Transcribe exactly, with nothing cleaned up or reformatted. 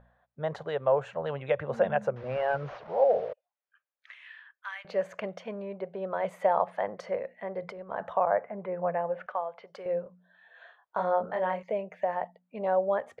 mentally, emotionally, when you get people saying that's a man's role? I just continued to be myself and to and to do my part and do what I was called to do. Um, and I think that, you know, once